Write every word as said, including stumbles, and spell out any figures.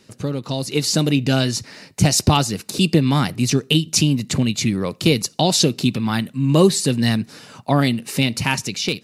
protocols if somebody does test positive. Keep in mind, these are eighteen to twenty-two year old kids. Also keep in mind, most of them are in fantastic shape.